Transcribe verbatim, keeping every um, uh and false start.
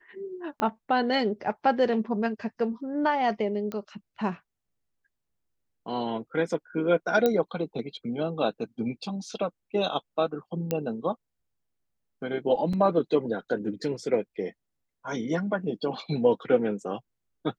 아빠는, 아빠들은 보면 가끔 혼나야 되는 것 같아. 어, 그래서 그 딸의 역할이 되게 중요한 것 같아. 능청스럽게 아빠를 혼내는 거? 그리고 엄마도 좀 약간 능청스럽게, 아, 이 양반이 좀 뭐 그러면서.